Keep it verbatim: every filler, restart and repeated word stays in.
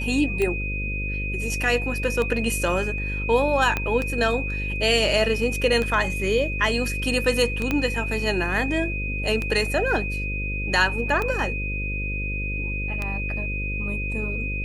terrível. A gente caía com umas pessoas preguiçosas, ou, ou senão, é, era gente querendo fazer, aí os que queriam fazer tudo, não deixavam fazer nada. É impressionante. Dava um trabalho. Caraca, muito...